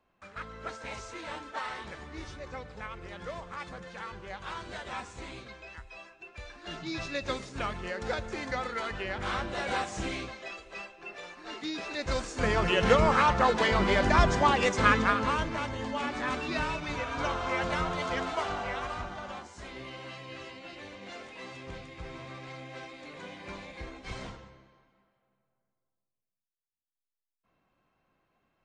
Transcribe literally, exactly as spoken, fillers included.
Each little clown here, no heart of charm here, under the sea. Each little slug here, cutting a rug here, under the sea. Each little snail here, know how to whale here, that's why it's hotter under the water. Yeah, we look here, down in the muck here, under the sea.